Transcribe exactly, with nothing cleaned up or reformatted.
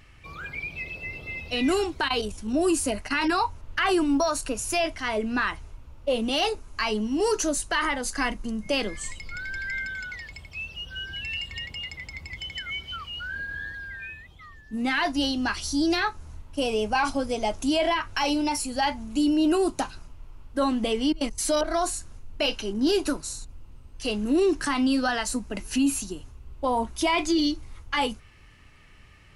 En un país muy cercano hay un bosque cerca del mar. En él hay muchos pájaros carpinteros. Nadie imagina que debajo de la tierra hay una ciudad diminuta, donde viven zorros pequeñitos, que nunca han ido a la superficie, porque allí hay